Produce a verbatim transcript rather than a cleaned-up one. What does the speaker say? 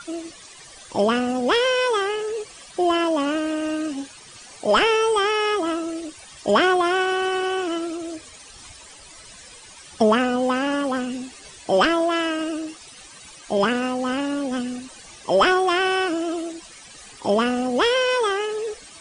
La la la, la la, la la la, la la, la la la, la la, la la la, la la, la la.